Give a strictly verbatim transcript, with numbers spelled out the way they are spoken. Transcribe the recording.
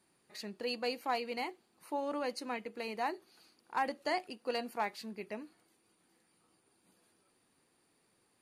Three by ഫൈവിനെ four വെച്ച് multiply ചെയ്താൽ അടുത്ത ഇക്വലന്റ് ഫ്രാക്ഷൻ കിട്ടും.